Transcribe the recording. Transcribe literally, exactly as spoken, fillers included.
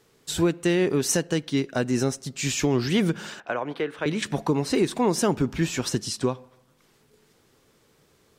souhaitait euh, s'attaquer à des institutions juives. Alors Michael Freilich, pour commencer, est-ce qu'on en sait un peu plus sur cette histoire ?